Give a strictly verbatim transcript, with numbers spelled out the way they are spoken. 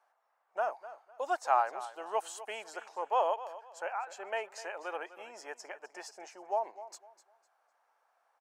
No. Other times, the rough speeds the club up, so it actually makes it a little bit easier to get the distance you want.